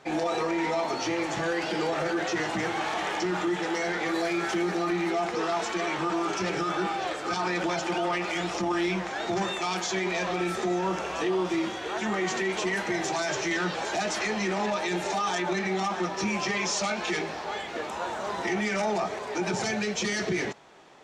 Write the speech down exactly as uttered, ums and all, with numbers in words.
One, they're leading off with James Harrington, the one hundred champion. Duke Regan in lane two, they're leading off their outstanding hurdler, Ted Herger. Valley of West Des Moines in three. Fort Dodge Saint Edmund in four. They were the two A state champions last year. That's Indianola in five, leading off with T J Sunkin. Indianola, the defending champion.